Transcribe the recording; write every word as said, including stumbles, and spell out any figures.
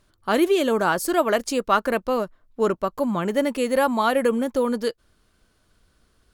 அறிவியலோட அசுர வளர்ச்சிய பாக்கறப்ப ஒரு பக்கம் மனிதனுக்கு எதிரா மாறிடும்னு தோணுது.